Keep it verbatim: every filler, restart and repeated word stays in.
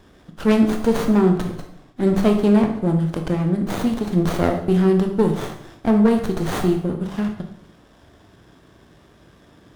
The prince dismounted, and taking up one of the garments, seated himself behind a bush and waited to see what would happen.